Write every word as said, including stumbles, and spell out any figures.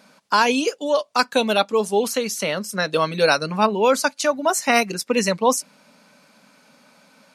Aí o, a Câmara aprovou os seiscentos, né, deu uma melhorada no valor, só que tinha algumas regras. Por exemplo,